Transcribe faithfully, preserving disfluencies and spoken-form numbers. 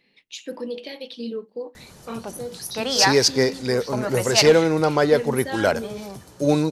Tu peux connecter avec les locaux en faisant tout ce qui est... Sí, es que le, le ofrecieron en una malla curricular un